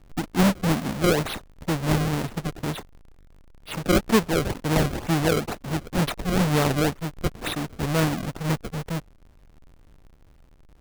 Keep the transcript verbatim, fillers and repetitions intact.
the infinite voice of memory because she got the voice of the life she wrote with Estonia working for the moment to make it